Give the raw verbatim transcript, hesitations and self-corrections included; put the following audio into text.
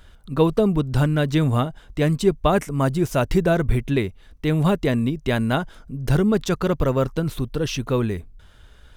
गौतम बुद्धांना जेव्हा त्यांचे पाच माजी साथीदार भेटले तेव्हा त्यांनी त्यांना धर्मचक्रप्रवर्तन सूत्र शिकवले.